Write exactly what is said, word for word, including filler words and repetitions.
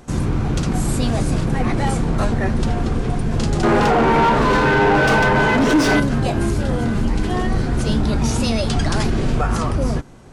すいません。Okay. So you get so you get to see what you got. Wow. It's cool.